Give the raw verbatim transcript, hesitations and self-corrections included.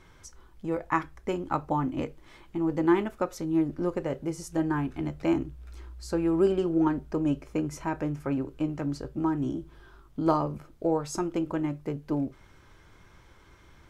You're acting upon it. And with the Nine of Cups in here, look at that. This is the nine and a ten. So you really want to make things happen for you in terms of money, love, or something connected to